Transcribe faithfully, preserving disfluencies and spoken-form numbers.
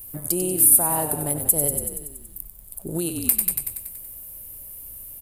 defragmented, weak,